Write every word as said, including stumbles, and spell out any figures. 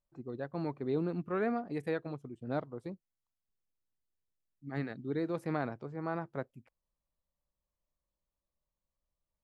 Ya como que veía un, un problema, ella sabía cómo solucionarlo, ¿sí? Imagina, duré dos semanas, dos semanas practicando